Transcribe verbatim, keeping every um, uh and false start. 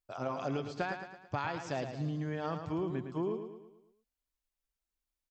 Alors, à l'obstacle, pareil, ça a diminué un peu, mais peu.